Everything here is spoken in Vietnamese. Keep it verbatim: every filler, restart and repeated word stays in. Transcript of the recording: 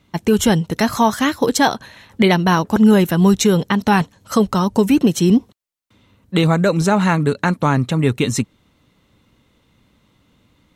tiêu chuẩn từ các kho khác hỗ trợ để đảm bảo con người và môi trường an toàn, không có covid mười chín. Để hoạt động giao hàng được an toàn trong điều kiện dịch